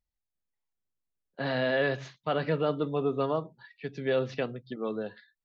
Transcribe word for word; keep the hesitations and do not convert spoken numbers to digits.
Ee, evet, para kazandırmadığı zaman kötü bir alışkanlık gibi oluyor.